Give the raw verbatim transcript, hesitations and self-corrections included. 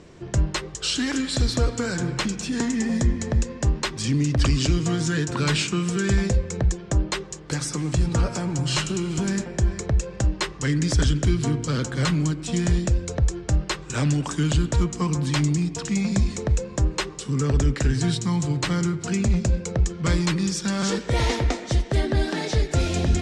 Chérie, ce soir pas de pitié. Dimitri, je veux être achevé. Personne viendra à mon chevet. Baby, ça je ne te veux pas qu'à moitié. L'amour que je te porte, Dimitri, tout l'or de Crésus n'en vaut pas le prix. Baby, ça je t'aime.